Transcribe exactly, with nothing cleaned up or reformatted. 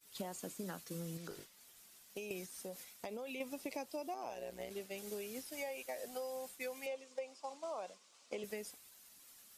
que é assassinato no inglês. Isso. Aí no livro fica toda hora, né? Ele vendo isso, e aí no filme eles veem só uma hora. Ele vê só